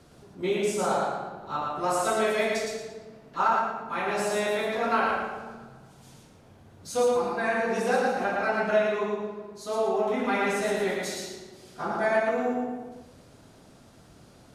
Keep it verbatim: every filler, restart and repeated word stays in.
means uh, uh, plus some effect or minus some effect or not. So compared to this electron dry loop, so only minus effect compared to